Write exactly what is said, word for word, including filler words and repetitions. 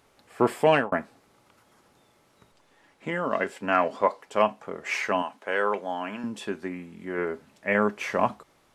for firing. Here I've now hooked up a shop air line to the uh, air chuck.